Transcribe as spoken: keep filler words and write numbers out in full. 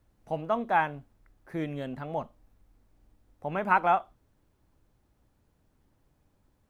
ผมต้องการคืนเงินทั้งหมดผมไม่พักแล้ว